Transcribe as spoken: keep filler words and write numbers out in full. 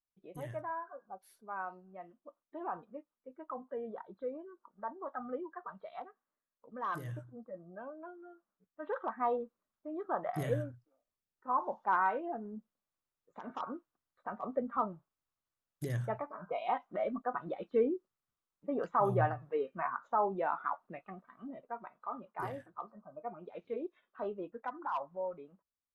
Chị thấy cái Dạ. đó và và nhà tức là những cái cái cái công ty giải trí nó cũng đánh vô tâm lý của các bạn trẻ đó, cũng làm những cái Dạ. chương trình nó nó nó nó rất là hay. Thứ nhất là để Dạ. có một cái, ừm, sản phẩm sản phẩm tinh thần Dạ. cho các bạn trẻ để mà các bạn giải trí. Ví dụ sau giờ Ồ. làm việc nè, sau giờ học này căng thẳng này, các bạn có những cái Dạ. sản phẩm tinh thần để các bạn giải trí, thay vì cứ cắm đầu vô điện